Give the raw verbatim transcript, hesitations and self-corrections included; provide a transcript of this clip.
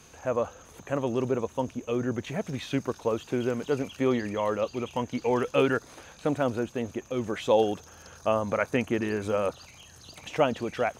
have a kind of a little bit of a funky odor, but you have to be super close to them. It doesn't fill your yard up with a funky odor. Sometimes those things get oversold, um, but I think it is uh, it's trying to attract